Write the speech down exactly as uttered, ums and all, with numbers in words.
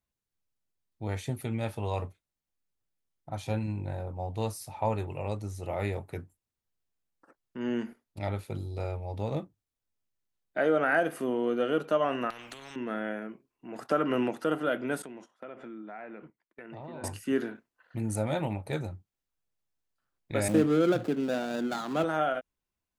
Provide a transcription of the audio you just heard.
وعشرين في المية في الغرب، عشان آه، موضوع الصحاري والأراضي الزراعية وكده. امم. عارف الموضوع ده؟ ايوه انا عارف، وده غير طبعا عندهم آه، مختلف من مختلف الاجناس ومختلف العالم، يعني في ناس اه، كتير. من زمان هما كده بس يعني. بيقول لك اللي اللي عملها